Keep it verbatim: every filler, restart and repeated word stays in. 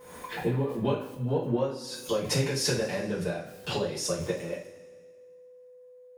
And what what what was like? Take us to the end of that place, like the